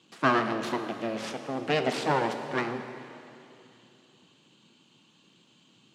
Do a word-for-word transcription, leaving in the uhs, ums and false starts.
five centimeters. It will be the shortest plan.